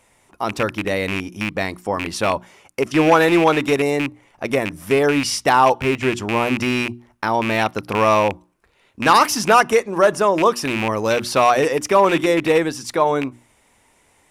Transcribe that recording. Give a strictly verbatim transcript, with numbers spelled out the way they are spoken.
on Turkey Day, and he, he banked for me. So if you want anyone to get in, again, very stout Patriots run D. Allen may have to throw. Knox is not getting red zone looks anymore, Liv. So it's going to Gabe Davis. It's going